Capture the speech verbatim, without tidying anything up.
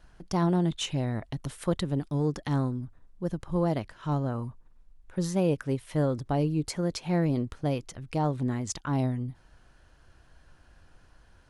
down on a chair at the foot of an old elm with a poetic hollow, prosaically filled by a utilitarian plate of galvanized iron.